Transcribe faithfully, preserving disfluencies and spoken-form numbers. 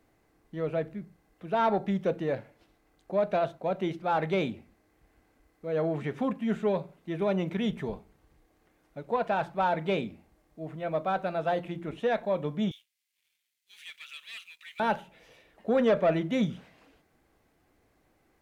Jos ai pusavo piitatie kotas kotist vargei. Ja uusi furtjuso, die zonin kričo. Kotast vargei. Uf njema patana zai kričo seko dobi. Uf je pa za rozmo primas konja pa ljudi.